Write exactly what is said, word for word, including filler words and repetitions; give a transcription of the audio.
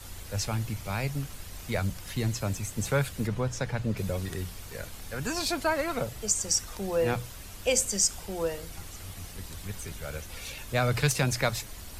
Das waren die beiden, die am vierundzwanzigsten zwölften Geburtstag hatten, genau wie ich. Ja. Aber das ist schon total irre. Ist das cool. Ja. Ist das cool. Wirklich witzig war das. Ja, aber Christians gab es